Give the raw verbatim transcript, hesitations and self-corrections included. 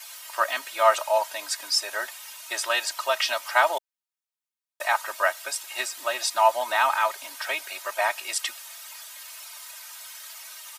for N P R's All Things Considered, his latest collection of travel after breakfast. His latest novel, now out in trade paperback, is to